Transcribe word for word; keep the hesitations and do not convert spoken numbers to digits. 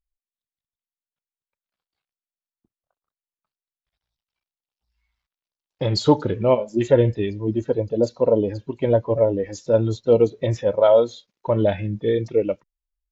En Sucre, no, es diferente, es muy diferente a las corralejas porque en la corraleja están los toros encerrados con la gente dentro de la...